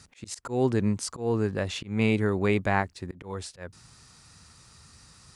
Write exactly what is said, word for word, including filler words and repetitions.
She scolded and scolded as she made her way back to the doorstep.